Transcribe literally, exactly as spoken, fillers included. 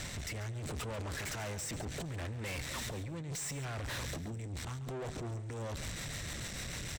mtihani kutoa makataa ya siku kumi na nne kwa U N H C R kubuni mpango wa kuondoa